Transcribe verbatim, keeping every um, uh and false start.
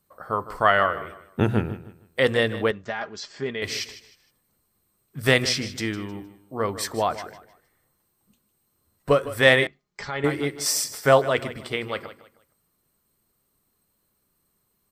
her priority. Mm-hmm. And then when that was finished, then she'd do Rogue Squadron. But then it kind of it felt like it became like a